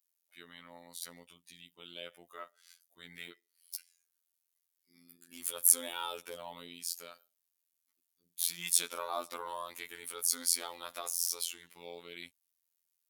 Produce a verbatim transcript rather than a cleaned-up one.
più o meno siamo tutti di quell'epoca, quindi l'inflazione alta non l'ho mai vista. Si dice tra l'altro no, anche che l'inflazione sia una tassa sui poveri,